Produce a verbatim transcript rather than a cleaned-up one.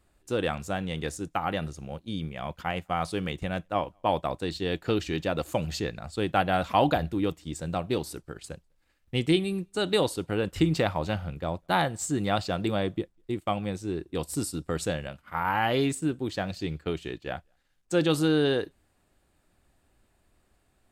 这两三年也是大量的什么疫苗开发，所以每天在报道这些科学家的奉献啊，所以大家好感度又提升到 百分之六十。 你听听这 百分之六十 听起来好像很高，但是你要想另外一边一方面是有 百分之四十 的人还是不相信科学家，这就是